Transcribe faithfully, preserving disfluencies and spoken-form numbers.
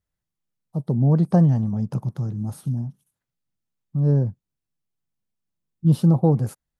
あと、モーリタニアにもいたことありますね。ええ、西の方です。